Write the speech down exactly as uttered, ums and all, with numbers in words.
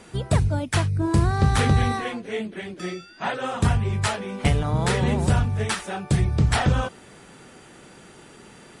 Hello, honey bunny. Hello. Feeling something, something. Hello.